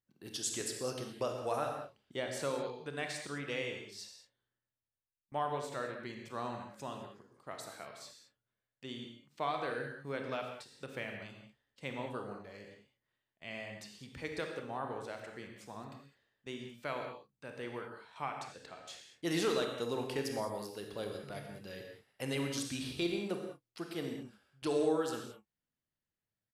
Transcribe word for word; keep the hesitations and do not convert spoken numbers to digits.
it just gets fucking buck wild. Yeah, so the next three days, marbles started being thrown and flung across the house. The father, who had left the family, came over one day, and he picked up the marbles after being flung. They felt that they were hot to the touch. Yeah, these are like the little kids' marbles that they play with back in the day. And they would just be hitting the freaking doors and